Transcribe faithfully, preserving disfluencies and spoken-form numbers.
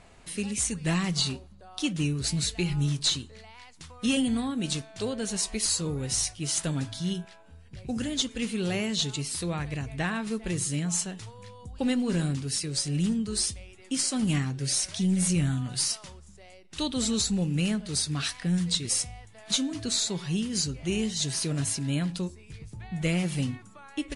felicidade que Deus nos permite. E em nome de todas as pessoas que estão aqui, o grande privilégio de sua agradável presença, comemorando seus lindos e sonhados quinze anos. Todos os momentos marcantes, de muito sorriso desde o seu nascimento, devem